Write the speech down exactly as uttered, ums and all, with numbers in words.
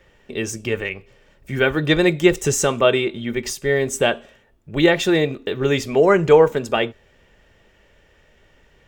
is giving. If you've ever given a gift to somebody, you've experienced that we actually release more endorphins by